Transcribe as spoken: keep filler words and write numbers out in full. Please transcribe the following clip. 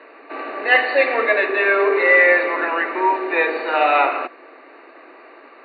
Next thing we're going to do is we're going to remove this uh,